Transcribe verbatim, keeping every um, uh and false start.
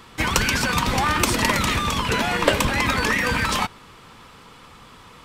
Piece of corn stick. Learn to play the real guitar.